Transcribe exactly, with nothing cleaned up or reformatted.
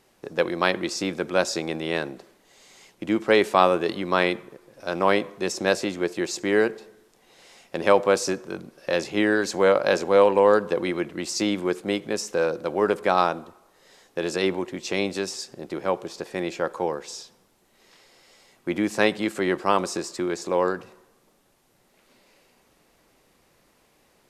that we might receive the blessing in the end. We do pray, Father, that you might anoint this message with your Spirit and help us as hearers well, as well, Lord, that we would receive with meekness the, the word of God that is able to change us and to help us to finish our course. We do thank you for your promises to us, Lord.